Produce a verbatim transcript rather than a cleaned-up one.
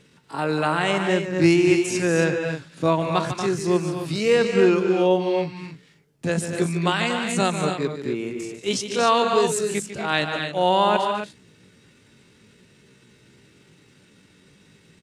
Alleine bete, warum macht ihr so einen Wirbel um das gemeinsame Gebet? Ich glaube, es gibt einen Ort,